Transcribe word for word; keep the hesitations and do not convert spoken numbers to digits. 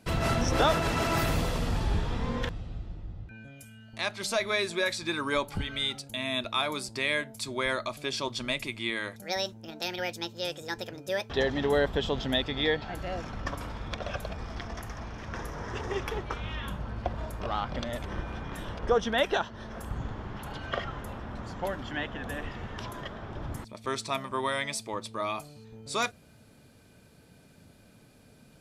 Stop. After Segways, we actually did a real pre-meet, and I was dared to wear official Jamaica gear. Really? You're gonna dare me to wear Jamaica gear because you don't think I'm gonna do it? Dared me to wear official Jamaica gear? I did. Rocking it. Go Jamaica! Supporting Jamaica today. It's my first time ever wearing a sports bra. So I